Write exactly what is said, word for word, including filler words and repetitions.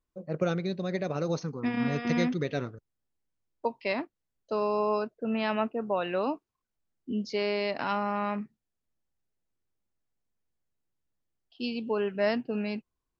এরপর আমি কিন্তু তোমাকে একটা ভালো কোশ্চেন করবো, মানে এর থেকে উম একটু বেটার হবে। ওকে, তো তুমি আমাকে বলো যে আহ কি বলবে তুমি।